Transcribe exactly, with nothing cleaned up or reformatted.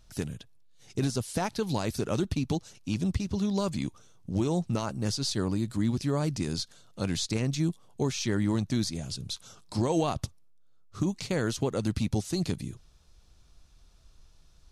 in it. It is a fact of life that other people, even people who love you, will not necessarily agree with your ideas, understand you, or share your enthusiasms. Grow up. Who cares what other people think of you?